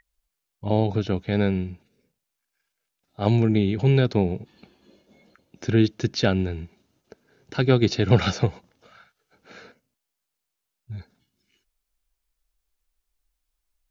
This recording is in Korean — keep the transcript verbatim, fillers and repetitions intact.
어, 그죠. 걔는 아무리 혼내도 들, 듣지 않는 타격이 제로라서.